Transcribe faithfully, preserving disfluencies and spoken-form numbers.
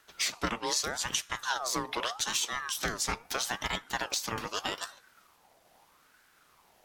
Supervisa els expedients d'autoritzacions dels actes de caràcter extraordinari.